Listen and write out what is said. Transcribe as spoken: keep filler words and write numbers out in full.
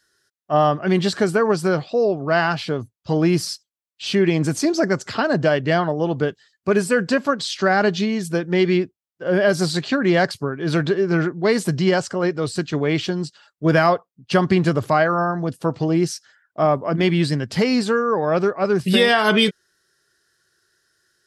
Um, I mean, just because there was the whole rash of police shootings, it seems like that's kind of died down a little bit. But is there different strategies that maybe, uh, as a security expert, is there, is there ways to de-escalate those situations without jumping to the firearm with for police? Uh, maybe using the taser or other other things? Yeah, I mean,